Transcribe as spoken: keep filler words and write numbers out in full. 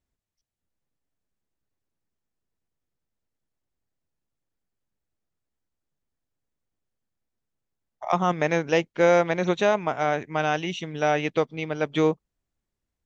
हाँ हाँ, मैंने लाइक मैंने सोचा म- अ, मनाली शिमला, ये तो अपनी मतलब जो